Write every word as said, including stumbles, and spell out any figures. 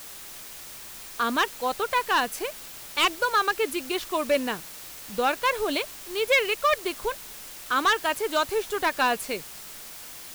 আমার কত টাকা আছে একদম আমাকে জিজ্ঞেস করবেন না। দরকার হলে নিজের রেকর্ড দেখুন, আমার কাছে যথেষ্ট টাকা আছে।